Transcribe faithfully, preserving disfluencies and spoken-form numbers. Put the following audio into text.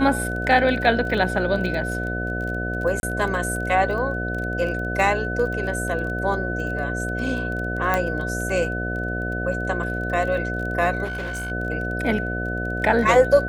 más caro el caldo que las albóndigas? Cuesta más caro el caldo que las albóndigas. Ay, no sé. Cuesta más caro el carro que las... El, el caldo. caldo